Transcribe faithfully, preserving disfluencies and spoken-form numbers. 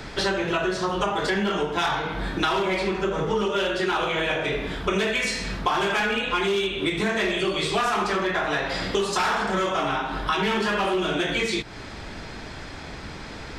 लक्षात घेतला तरी सुद्धा प्रचंड मोठा आहे. नावं घ्यायची म्हटलं तर भरपूर लोकांची नावं घ्यावी लागते, पण नक्कीच पालकांनी आणि विद्यार्थ्यांनी जो विश्वास आमच्यावर टाकलाय तो सार्थ ठरवताना आम्ही आमच्या बाजूने नक्कीच